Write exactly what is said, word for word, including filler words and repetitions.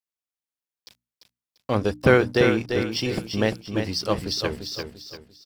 On the third day, the chief met with his officers.